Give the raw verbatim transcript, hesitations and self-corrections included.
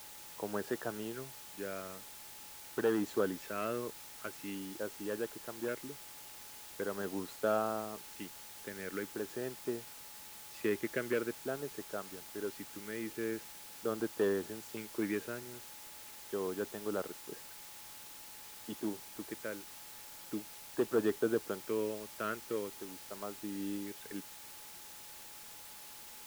como ese camino ya previsualizado, así, así haya que cambiarlo, pero me gusta, sí, tenerlo ahí presente. Si hay que cambiar de planes, se cambian, pero si tú me dices dónde te ves en cinco y diez años, yo ya tengo la respuesta. ¿Y tú? ¿Tú qué tal? ¿Tú te proyectas de pronto tanto o te gusta más vivir el